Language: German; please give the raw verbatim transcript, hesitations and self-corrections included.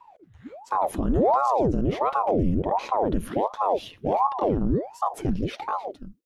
Seine Freundin, die sich an seine Schulter gelehnt, schaute friedlich, während er sie zärtlich streichelte.